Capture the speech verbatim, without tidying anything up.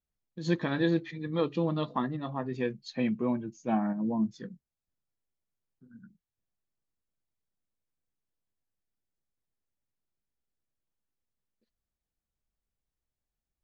就是可能就是平时没有中文的环境的话，这些成语不用就自然而然忘记了。嗯，